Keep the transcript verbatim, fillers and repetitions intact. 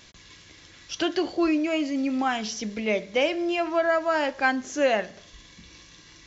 Что ты хуйней занимаешься, блядь? Дай мне воровая концерт.